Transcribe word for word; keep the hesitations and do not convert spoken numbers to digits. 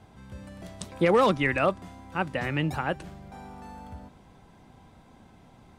Yeah, we're all geared up. I have diamond hat.